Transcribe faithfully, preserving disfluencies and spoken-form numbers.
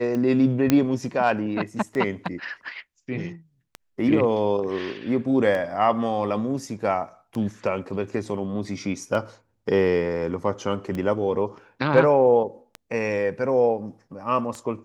le librerie musicali esistenti. Sì, E sì, io, io pure amo la musica tutta, anche perché sono un musicista e lo faccio anche di lavoro, ah, però, eh, però amo ascoltare